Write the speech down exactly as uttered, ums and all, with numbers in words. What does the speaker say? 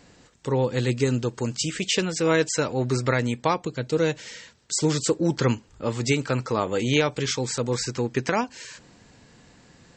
про «Элегендо Понтифиче» называется, об избрании папы, которое служится утром в день конклава. И я пришел в собор Святого Петра.